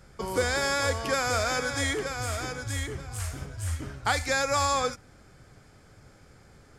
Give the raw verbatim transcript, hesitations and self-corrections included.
فکردی اگر راز